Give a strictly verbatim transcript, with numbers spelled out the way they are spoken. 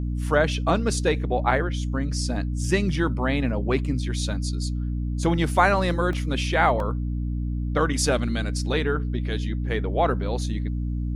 fresh, unmistakable Irish Spring scent zings your brain and awakens your senses. So when you finally emerge from the shower, thirty-seven minutes later, because you pay the water bill so you can